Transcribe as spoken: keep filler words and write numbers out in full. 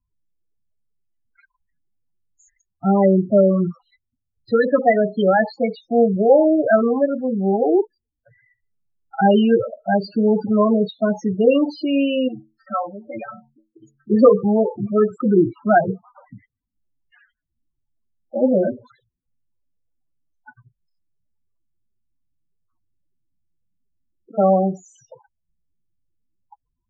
Ah, então, deixa eu ver se eu pego aqui, eu acho que é tipo o voo, é o número do voo, aí acho que o outro nome é tipo acidente, calma, vou pegar, eu vou, vou descobrir, vai. Uhum. Nossa.